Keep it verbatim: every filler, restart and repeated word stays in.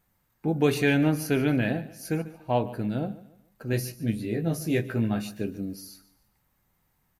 Bu başarının sırrı ne? Sırp halkını klasik müziğe nasıl yakınlaştırdınız?